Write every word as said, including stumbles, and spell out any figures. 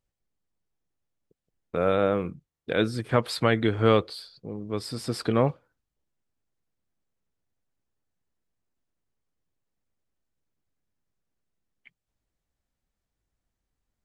Ähm, also ich habe es mal gehört. Was ist das genau?